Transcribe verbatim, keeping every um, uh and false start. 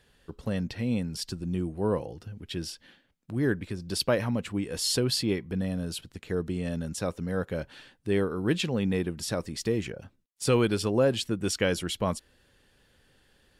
plantains to the New World, which is weird because despite how much we associate bananas with the Caribbean and South America, they are originally native to Southeast Asia. So it is alleged that this guy's responsible